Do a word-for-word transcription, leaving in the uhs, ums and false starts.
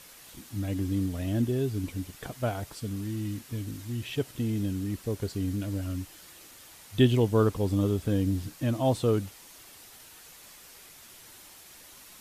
magazine land is in terms of cutbacks and re and reshifting and refocusing around digital verticals and other things, and also